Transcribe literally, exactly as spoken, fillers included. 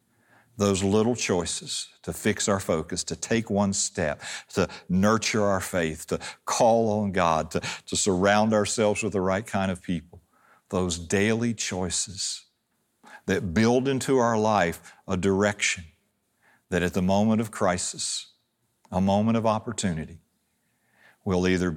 those little choices to fix our focus, to take one step, to nurture our faith, to call on God, to, to surround ourselves with the right kind of people. Those daily choices that build into our life a direction that at the moment of crisis, a moment of opportunity, we'll either